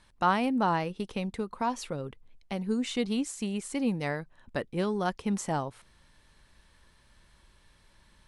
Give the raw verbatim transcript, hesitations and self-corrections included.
By and by he came to a crossroad, and who should he see sitting there but Ill Luck himself.